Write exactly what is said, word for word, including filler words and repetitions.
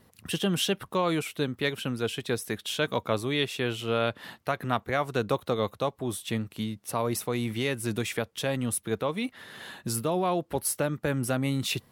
Przy czym szybko już w tym pierwszym zeszycie z tych trzech okazuje się, że tak naprawdę doktor Oktopus dzięki całej swojej wiedzy, doświadczeniu, sprytowi zdołał podstępem zamienić się